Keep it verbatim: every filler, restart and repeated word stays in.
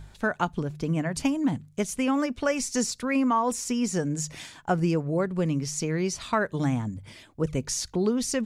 for uplifting entertainment. It's the only place to stream all seasons of the award-winning series Heartland with exclusive